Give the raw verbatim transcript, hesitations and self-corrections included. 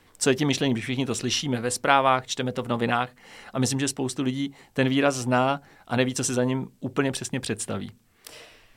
Co je tím myšlením, když všichni to slyšíme ve zprávách, čteme to v novinách a myslím, že spoustu lidí ten výraz zná a neví, co si za ním úplně přesně představí.